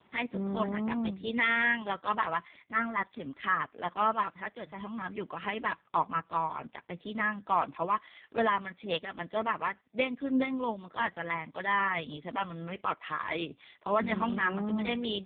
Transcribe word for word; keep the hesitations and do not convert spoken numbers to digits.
ให้ทุกคนกลับไปที่นั่งแล้วก็แบบว่านั่งรัดเข็มขัดแล้วก็แบบถ้าเกิดใช้ห้องน้ำอยู่ก็ให้แบบออกมาก่อนกลับไปที่นั่งก่อนเพราะว่าเวลามันเช็คอะมันก็แบบว่าเด้งขึ้นเด้งลงมันก็อาจจะแรงก็ได้อย่างนี้ใช่ป่ะมันไม่ปลอดภัยเพราะว่าในห้องน้ำมันก็ไม่ได้มี